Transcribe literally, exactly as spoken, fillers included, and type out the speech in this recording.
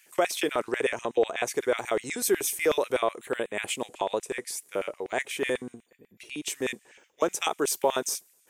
Question on Reddit Humble asking about how users feel about current national politics, the election, impeachment. One top response,